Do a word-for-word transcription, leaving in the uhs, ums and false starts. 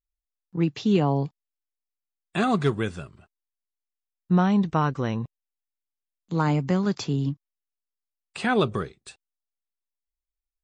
repeal, algorithm, mind-boggling, liability, calibrate.